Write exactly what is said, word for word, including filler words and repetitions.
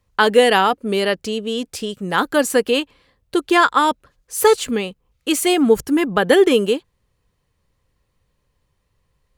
اگر آپ میرا ٹی وی ٹھیک نہ کر سکے تو کیا آپ سچ میں اسے مفت میں بدل دیں گے؟